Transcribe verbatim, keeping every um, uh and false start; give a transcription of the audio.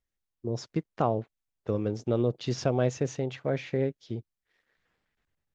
no hospital. Pelo menos na notícia mais recente que eu achei aqui.